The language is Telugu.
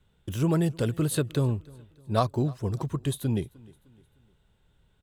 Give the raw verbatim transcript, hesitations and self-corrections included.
గిర్రుమనే తలుపుల శబ్దం నాకు వణుకు పుట్టిస్తుంది.